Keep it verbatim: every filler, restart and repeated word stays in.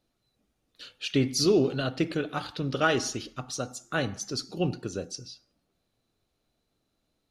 Steht so in Artikel achtunddreißig Absatz eins des Grundgesetzes.